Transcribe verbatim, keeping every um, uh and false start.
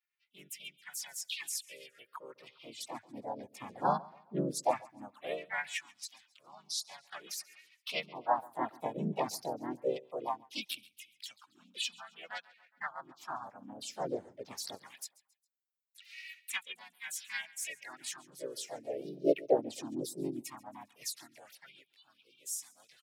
این تیم پس از کسب رکورد هجده مدال طلا، نوزده نقره و شانزده برنز در پاریس که موفق‌ترین دستاورد المپیک این تیم تاکنون به شمار می‌رود، مقام چهارم استرالیا را به دست آورد. تقریباً از هر سه دانش آموز استرالیایی یک دانش آموز نمی‌تواند استانداردهای پایه سواد